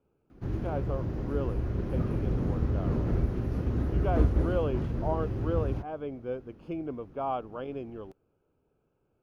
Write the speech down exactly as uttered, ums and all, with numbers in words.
You guys aren't really taking in the Word of God. You guys really aren't really having the, the kingdom of God reign in your life.